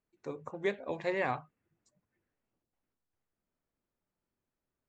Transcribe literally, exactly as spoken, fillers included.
Tôi không biết, ông thấy thế nào?